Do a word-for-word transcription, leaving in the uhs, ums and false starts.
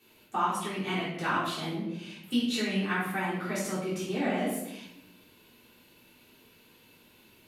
Fostering and Adoption, featuring our friend Crystal Gutierrez.